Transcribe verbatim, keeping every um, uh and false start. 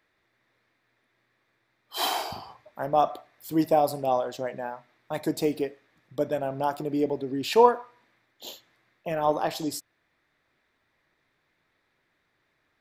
I'm up three thousand dollars right now. I could take it, but then I'm not going to be able to reshort, and I'll actually